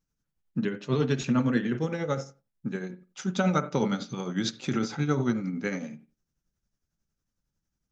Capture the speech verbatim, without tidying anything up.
이제 저도 이제 지난번에 일본에 갔, 이제 출장 갔다 오면서 위스키를 사려고 했는데,